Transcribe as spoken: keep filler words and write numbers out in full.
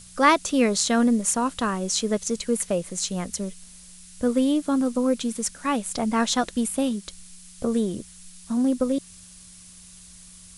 Glad tears shone in the soft eyes she lifted to his face as she answered, "Believe on the Lord Jesus Christ, and thou shalt be saved. Believe, only believe."